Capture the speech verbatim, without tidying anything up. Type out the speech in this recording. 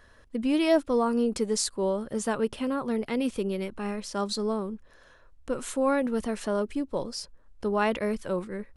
The beauty of belonging to this school is that we cannot learn anything in it by ourselves alone, but for and with our fellow pupils, the wide earth over.